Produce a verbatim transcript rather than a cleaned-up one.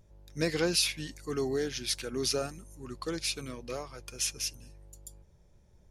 Maigret suit Holloway jusqu'à Lausanne où le collectionneur d'art est assassiné.